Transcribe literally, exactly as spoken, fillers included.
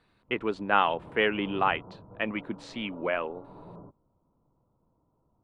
It was now fairly light, and we could see well.